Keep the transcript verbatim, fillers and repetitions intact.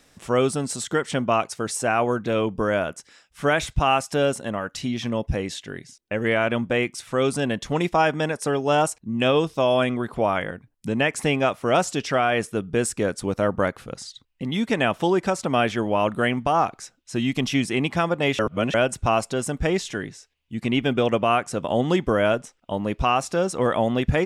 frozen subscription box for sourdough breads, fresh pastas, and artisanal pastries. Every item bakes frozen in twenty-five minutes or less, no thawing required. The next thing up for us to try is the biscuits with our breakfast. And you can now fully customize your wild grain box, so you can choose any combination of breads, pastas, and pastries. You can even build a box of only breads, only pastas, or only pastries.